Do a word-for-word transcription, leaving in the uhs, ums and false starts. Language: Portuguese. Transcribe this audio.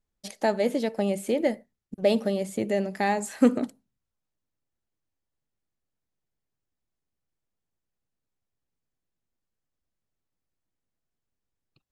Acho que talvez seja conhecida, bem conhecida no caso.